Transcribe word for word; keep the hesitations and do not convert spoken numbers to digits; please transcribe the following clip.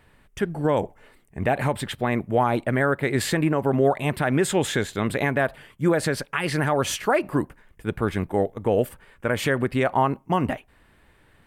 to grow. And that helps explain why America is sending over more anti-missile systems and that U S S Eisenhower strike group to the Persian Gulf that I shared with you on Monday.